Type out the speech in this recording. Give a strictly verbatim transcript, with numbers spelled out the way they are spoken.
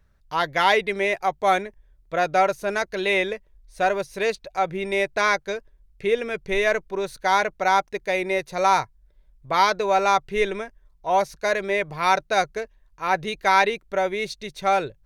आ गाइडमे अपन प्रदर्शनक लेल सर्वश्रेष्ठ अभिनेताक फिल्मफेयर पुरस्कार प्राप्त कयने छलाह, बादवला फिल्म ऑस्करमे भारतक आधिकारिक प्रविष्टि छल।